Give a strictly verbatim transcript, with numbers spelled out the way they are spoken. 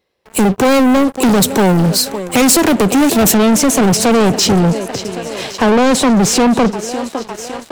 El pueblo y los pueblos. Él hizo repetidas referencias a la historia de Chile. Habló de su ambición por